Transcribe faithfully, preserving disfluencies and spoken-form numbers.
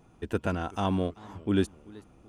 Ito tana amo ulis